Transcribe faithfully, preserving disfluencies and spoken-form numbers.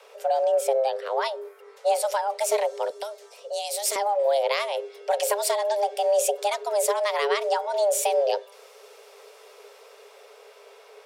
Froning incendio en Hawái. Y eso fue algo que se reportó. Y eso es algo muy grave. Porque estamos hablando de que ni siquiera comenzaron a grabar, ya hubo un incendio.